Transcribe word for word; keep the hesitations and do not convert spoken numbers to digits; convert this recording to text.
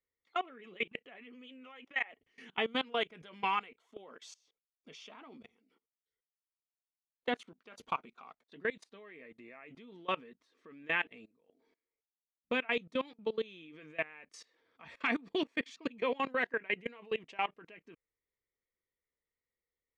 Color related. I didn't mean like that. I meant like a demonic force. The Shadow Man. That's that's poppycock. It's a great story idea. I do love it from that angle. But I don't believe that... I, I will officially go on record. I do not believe Child Protective